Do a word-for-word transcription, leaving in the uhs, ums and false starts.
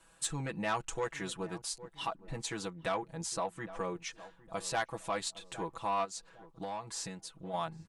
whom it now tortures with its hot pincers of doubt and self-reproach, are sacrificed to a cause long since won.